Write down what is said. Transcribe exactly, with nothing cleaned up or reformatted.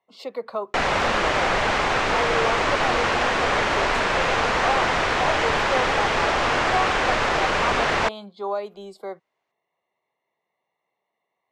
sugarcoat. I love the energy. I enjoy these for